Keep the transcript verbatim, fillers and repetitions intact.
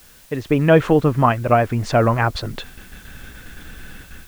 It has been no fault of mine that I have been so long absent.